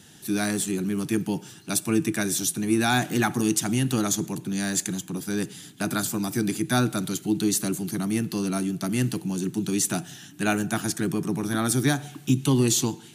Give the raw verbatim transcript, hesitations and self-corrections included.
ciudades y al mismo tiempo las políticas de sostenibilidad, el aprovechamiento de las oportunidades que nos procede la transformación digital, tanto desde el punto de vista del funcionamiento del ayuntamiento como desde el punto de vista de las ventajas que le puede proporcionar a la sociedad, y todo eso